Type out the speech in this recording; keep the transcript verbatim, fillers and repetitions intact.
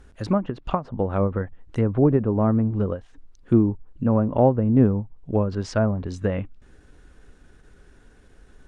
As much as possible, however, they avoided alarming Lilith, who, knowing all they knew, was as silent as they.